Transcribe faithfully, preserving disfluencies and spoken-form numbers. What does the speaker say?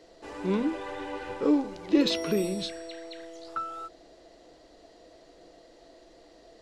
Hmm? Oh, yes, please.